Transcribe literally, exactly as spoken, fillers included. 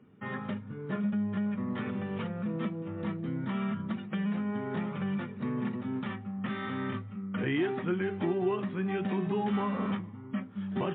Если у вас нету дома